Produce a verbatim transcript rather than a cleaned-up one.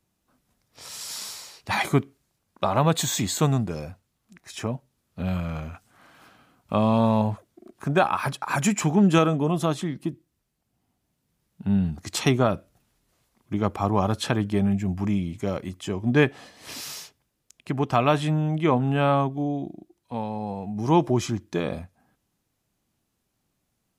야, 이거 알아맞힐 수 있었는데. 그쵸? 예. 어, 근데 아주, 아주 조금 잘한 거는 사실 이렇게, 음, 그 차이가 우리가 바로 알아차리기에는 좀 무리가 있죠. 근데 이렇게 뭐 달라진 게 없냐고, 어, 물어보실 때,